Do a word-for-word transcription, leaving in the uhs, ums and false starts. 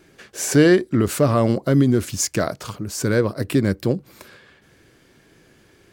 c'est le pharaon Amenophis quatre, le célèbre Akhénaton,